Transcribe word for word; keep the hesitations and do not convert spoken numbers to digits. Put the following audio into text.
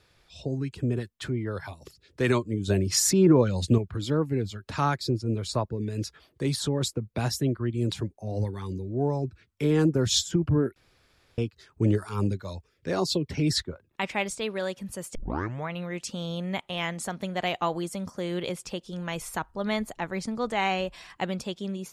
wholly committed to your health. They don't use any seed oils, no preservatives or toxins in their supplements. They source the best ingredients from all around the world, and they're super when you're on the go. They also taste good. I try to stay really consistent with my morning routine, and something that I always include is taking my supplements every single day. I've been taking these